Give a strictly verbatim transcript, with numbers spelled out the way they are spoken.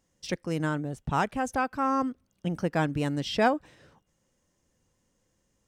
strictly anonymous podcast dot com and click on Be on the Show.